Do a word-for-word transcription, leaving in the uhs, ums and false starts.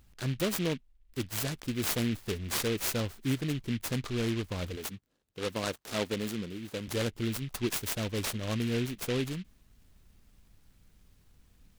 and does not exactly the same thing show itself even in contemporary revivalism, the revived Calvinism and evangelicalism to which the Salvation Army owes its origin?